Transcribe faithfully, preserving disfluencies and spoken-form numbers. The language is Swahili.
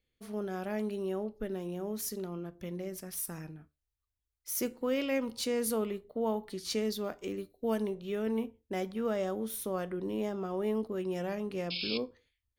una rangi nyeupe na nyeusi na unapendeza sana. Siku ile mchezo ulikuwa ukichezwa ilikuwa ni jioni na jua ya uso wa dunia mawingu yenye rangi ya blue